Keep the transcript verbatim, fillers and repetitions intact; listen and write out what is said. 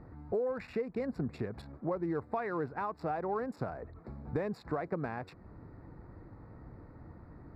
Or shake in some chips, whether your fire is outside or inside. Then strike a match